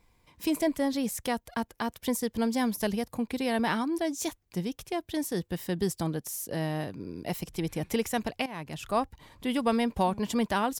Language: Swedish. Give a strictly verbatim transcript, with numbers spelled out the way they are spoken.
Finns det inte en risk att, att, att principen om jämställdhet konkurrerar med andra jätteviktiga principer för biståndets eh, effektivitet? Till exempel ägarskap. Du jobbar med en partner som inte alls